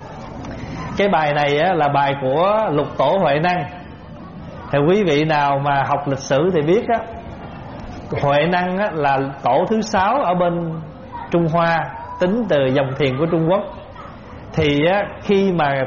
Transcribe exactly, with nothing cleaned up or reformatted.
Cái bài này á, là bài của Lục Tổ Huệ Năng. Thì quý vị nào mà học lịch sử thì biết á, Huệ Năng á, là tổ thứ sáu ở bên Trung Hoa, tính từ dòng thiền của Trung Quốc. Thì á, khi mà